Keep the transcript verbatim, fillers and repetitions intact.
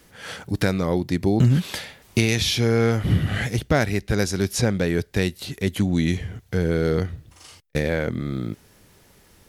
utána Audible, uh-huh. és uh, egy pár héttel ezelőtt szembe jött egy, egy új uh, um,